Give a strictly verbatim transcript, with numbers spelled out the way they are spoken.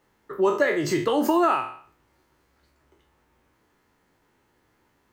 我带你去兜风啊！